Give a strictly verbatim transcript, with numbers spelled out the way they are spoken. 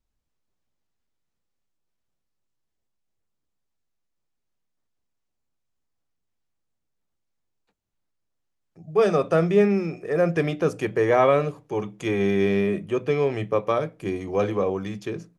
Bueno, también eran temitas que pegaban porque yo tengo mi papá que igual iba a boliches